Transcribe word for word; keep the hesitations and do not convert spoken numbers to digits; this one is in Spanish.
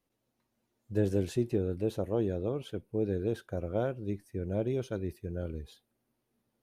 Desde el sitio del desarrollador se puede descargar diccionarios adicionales.